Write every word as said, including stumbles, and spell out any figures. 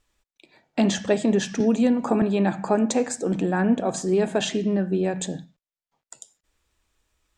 Entsprechende Studien kommen je nach Kontext und Land auf sehr verschiedene Werte.